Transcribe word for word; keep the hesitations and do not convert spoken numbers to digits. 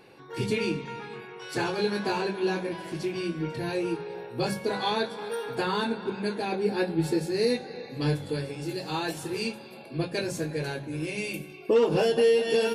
खिचड़ी, चावल में दाल मिलाकर खिचड़ी, मिठाई, वस्त्र, आज दान पुण्य का भी आज विशेष महत्व है। इसलिए आज श्री मकर संक्रांति है। ओ हरे